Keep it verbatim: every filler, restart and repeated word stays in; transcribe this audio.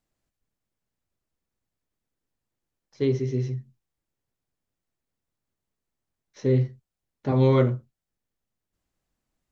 Sí, sí, sí, sí. Sí, está muy bueno.